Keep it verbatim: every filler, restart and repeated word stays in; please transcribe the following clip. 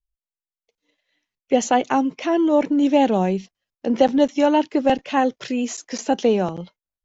Buasai amcan o'r niferoedd yn ddefnyddiol ar gyfer cael pris cystadleuol.